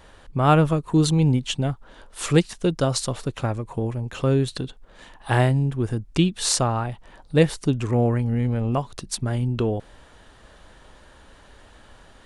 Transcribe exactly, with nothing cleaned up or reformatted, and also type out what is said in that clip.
Marfa Kuzminichna flicked the dust off the clavichord and closed it, and, with a deep sigh, left the drawing-room and locked its main door.